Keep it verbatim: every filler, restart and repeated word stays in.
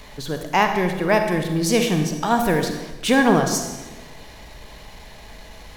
It was with actors, directors, musicians, authors, journalists.